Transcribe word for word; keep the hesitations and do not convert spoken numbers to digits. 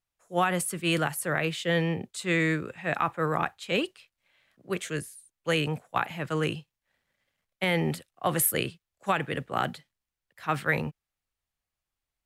quite a severe laceration to her upper right cheek, which was bleeding quite heavily, and obviously quite a bit of blood covering.